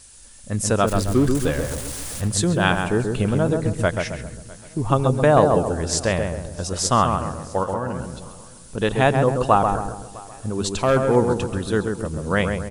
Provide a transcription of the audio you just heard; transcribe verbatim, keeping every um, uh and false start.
and set up his booth there, and soon after came another confectioner, who hung a bell over his stand as a sign or ornament, but it had no clapper, and it was tarred over to preserve it from the rain.